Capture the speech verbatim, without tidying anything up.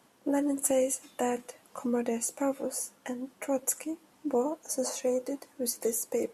Lenin says that comrades Parvus and Trotsky were associated with this paper.